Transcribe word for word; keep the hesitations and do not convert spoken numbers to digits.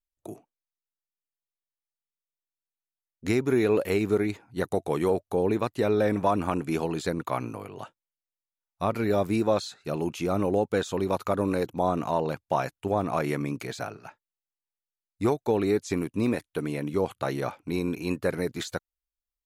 Gabriel Avery ja koko joukko olivat jälleen vanhan vihollisen kannoilla. Adria Vivas ja Luciano Lopez olivat kadonneet maan alle paettuaan aiemmin kesällä. Joukko oli etsinyt nimettömien johtajia niin internetistä